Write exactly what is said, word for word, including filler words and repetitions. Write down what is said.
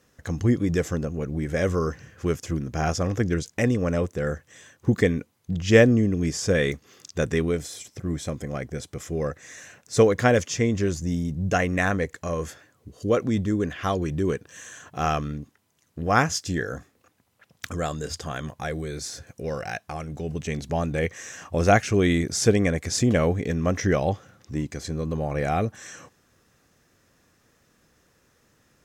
completely different than what we've ever lived through in the past. I don't think there's anyone out there who can genuinely say that they lived through something like this before. So it kind of changes the dynamic of what we do and how we do it. Um, last year, around this time, I was, or at, on Global James Bond Day, I was actually sitting in a casino in Montreal, the Casino de Montréal,